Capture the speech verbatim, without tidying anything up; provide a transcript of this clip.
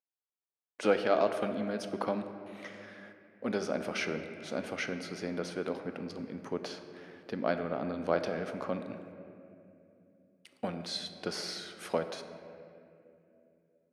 solcher Art von E-Mails bekommen. Und das ist einfach schön. Es ist einfach schön zu sehen, dass wir doch mit unserem Input dem einen oder anderen weiterhelfen konnten. Und das freut